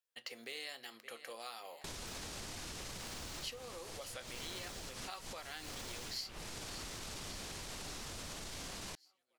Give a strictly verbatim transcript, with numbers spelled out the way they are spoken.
natembea na mtoto wao. Mchoro wa familia umepakwa rangi nyeusi.